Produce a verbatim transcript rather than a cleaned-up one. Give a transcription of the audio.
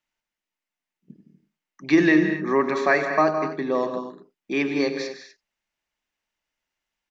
Gillen wrote a five-part epilogue, A V X.